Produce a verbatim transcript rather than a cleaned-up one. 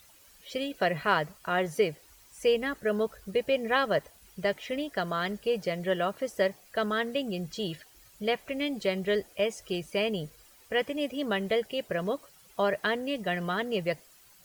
Shri Farhad Arziev, सेना प्रमुख बिपिन रावत, दक्षिणी कमान के general officer commanding in chief, lieutenant general S के सैनी, प्रतिनिधि मंडल के प्रमुख और अन्य गणमान्य व्यक्ति